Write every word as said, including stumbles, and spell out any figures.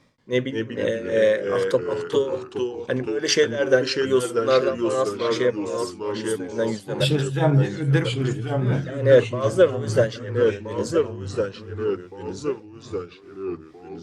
Ne Ne bileyim, bileyim, eee, eee, ahtapottu. ahtapottu. Hani böyle Hani böyle şeylerden, şeylerden, şey, yosunlardan falan aslında şey yosunlardan falan yapılması, aslında şey baş üstünden yapılması, baş yüzlemek. Çözeceğim diye üstünden öldürüp yüzlemek. duruyor değil mi? Yani evet, bazılarını o yüzden şey Yani yapıyor evet, denize. bazıları o yüzden şey yapıyor denize. O yüzden şey yapıyor denize.